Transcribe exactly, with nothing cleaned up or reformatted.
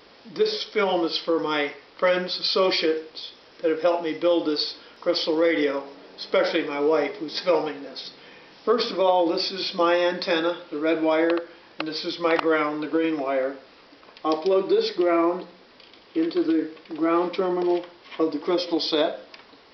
This film is for my friends, associates that have helped me build this crystal radio, especially my wife who's filming this. First of all, this is my antenna, the red wire, and this is my ground, the green wire. I'll plug this ground into the ground terminal of the crystal set.